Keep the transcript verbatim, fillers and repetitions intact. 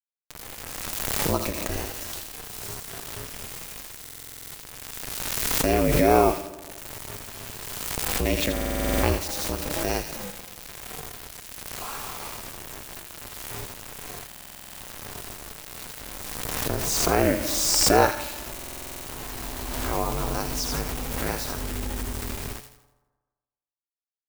Look at that. There we go. Nature. Just look at that. That cider suck. Oh, well, no, that's my grasshopper.